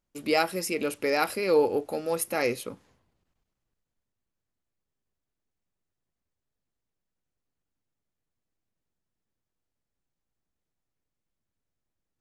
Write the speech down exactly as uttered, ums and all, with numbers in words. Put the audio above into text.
los viajes y el hospedaje o, o cómo está eso?